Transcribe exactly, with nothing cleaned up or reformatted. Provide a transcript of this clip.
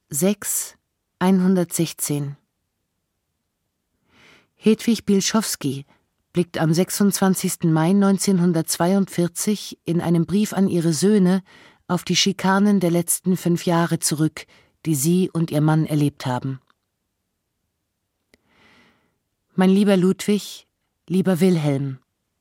sechs hundertsechzehn. Hedwig Bilschowski blickt am sechsundzwanzigsten Mai neunzehnhundertzweiundvierzig in einem Brief an ihre Söhne auf die Schikanen der letzten fünf Jahre zurück, die sie und ihr Mann erlebt haben. Mein lieber Ludwig, lieber Wilhelm,